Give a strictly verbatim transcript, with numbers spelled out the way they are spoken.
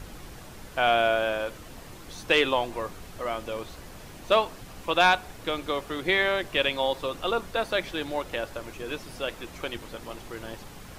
uh, stay longer around those. So for that, gonna go through here, getting also a little. That's actually more cast damage here. This is like the twenty percent one. It's pretty nice.